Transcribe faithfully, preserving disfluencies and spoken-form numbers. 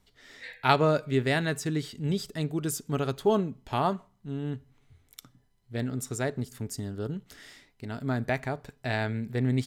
Aber wir wären natürlich nicht ein gutes Moderatorenpaar, wenn unsere Seiten nicht funktionieren würden. Genau, immer ein Backup, ähm, wenn wir nicht